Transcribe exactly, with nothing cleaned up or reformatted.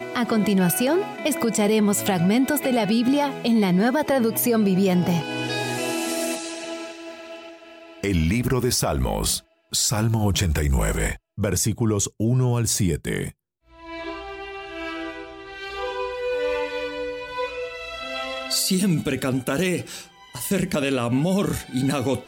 A continuación, escucharemos fragmentos de la Biblia en la Nueva Traducción Viviente. El libro de Salmos, Salmo ochenta y nueve, versículos uno al siete. Siempre cantaré acerca del amor inagotable